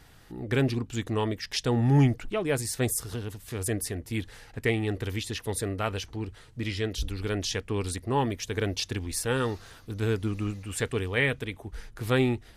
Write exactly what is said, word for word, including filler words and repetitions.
grandes grupos económicos que estão muito, e aliás isso vem-se fazendo sentir até em entrevistas que vão sendo dadas por dirigentes dos grandes setores económicos, da grande distribuição, de, do, do, do setor elétrico, que vêm